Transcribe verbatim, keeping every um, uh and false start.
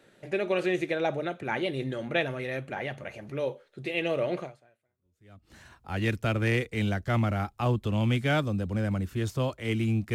La gente no conoce ni siquiera las buenas playas, ni el nombre de la mayoría de playas. Por ejemplo, tú tienes Noronha, ¿sabes? Ayer tarde en la Cámara Autonómica, donde pone de manifiesto el incremento